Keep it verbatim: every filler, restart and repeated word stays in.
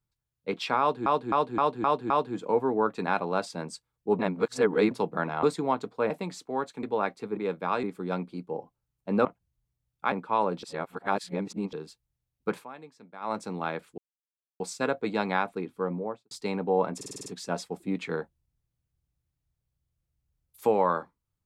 A child, who, child, who, child, who, child, who, child, child who's overworked in adolescence will be mental burnout. Those who want to play, I think sports can enable activity of value for young people. And though I'm in college, for inches, but finding some balance in life will, will set up a young athlete for a more sustainable and successful future. Four.